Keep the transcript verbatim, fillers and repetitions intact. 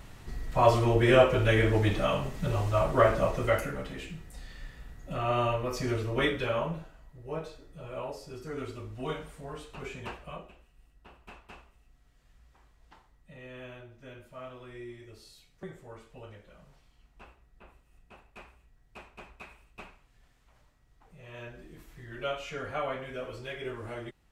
Positive will be up and negative will be down, and I'll not write out the vector notation. Uh, let's see, there's the weight down. What uh, else is there? There's the buoyant force pushing it up. And then finally, the spring force pulling it down. And if you're not sure how I knew that was negative or how you